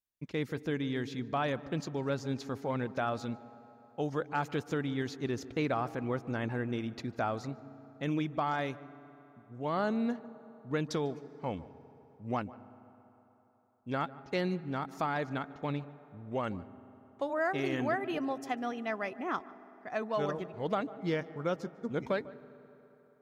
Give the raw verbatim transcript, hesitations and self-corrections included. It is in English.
Okay, for thirty years, you buy a principal residence for four hundred thousand dollars. Over, after thirty years, it is paid off and worth nine hundred eighty-two thousand dollars. And we buy one rental home. One. Not ten, not five, not twenty. One. But we're already, we're already a multimillionaire right now. Well, no, we're getting... Hold on. Yeah, we're not... To, Look like...